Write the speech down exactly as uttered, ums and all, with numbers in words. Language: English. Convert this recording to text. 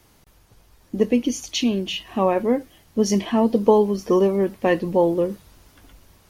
The biggest change, however, was in how the ball was delivered by the bowler.